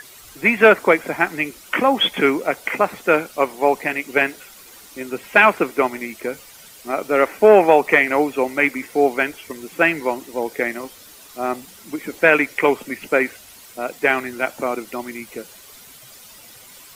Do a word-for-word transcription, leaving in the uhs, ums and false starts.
These earthquakes are happening close to a cluster of volcanic vents in the south of Dominica. Uh, there are four volcanoes, or maybe four vents from the same vol volcanoes, um, which are fairly closely spaced uh, down in that part of Dominica.